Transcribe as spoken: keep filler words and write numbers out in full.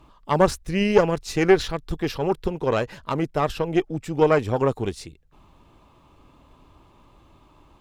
আমার স্ত্রী আমার ছেলের স্বার্থকে সমর্থন করায় আমি তার সঙ্গে উঁচু গলায় ঝগড়া করেছি।